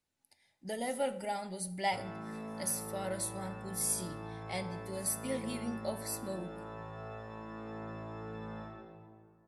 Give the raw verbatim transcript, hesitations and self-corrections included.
The level ground was black as far as one could see, and it was still giving off smoke.